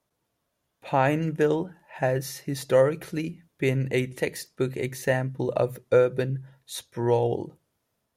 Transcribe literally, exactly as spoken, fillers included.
Pineville has historically been a textbook example of urban sprawl.